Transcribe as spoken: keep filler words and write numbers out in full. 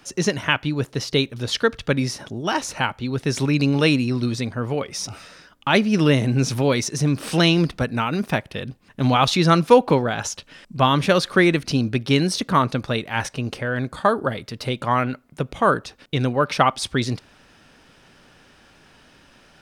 isn't happy with the state of the script, but he's less happy with his leading lady losing her voice. Ivy Lynn's voice is inflamed but not infected, and while she's on vocal rest, Bombshell's creative team begins to contemplate asking Karen Cartwright to take on the part in the workshop's presentation.